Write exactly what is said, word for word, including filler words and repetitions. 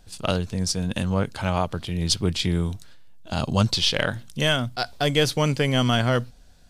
other things, and, and what kind of opportunities would you uh, want to share? Yeah, I, I guess one thing on my heart